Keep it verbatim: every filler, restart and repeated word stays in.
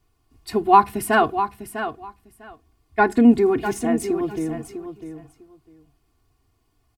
to walk this out, walk this out, walk this out. God's going to do what he says he will do.